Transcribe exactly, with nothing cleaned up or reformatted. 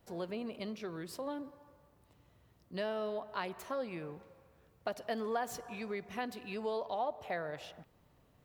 living in Jerusalem? No, I tell you, but unless you repent, you will all perish.